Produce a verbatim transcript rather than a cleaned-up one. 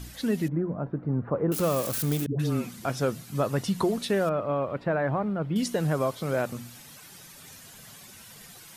sådan i dit liv, altså dine forældre og familie, mm. altså var, var de gode til at, at, at tage dig i hånden og vise den her voksenverden?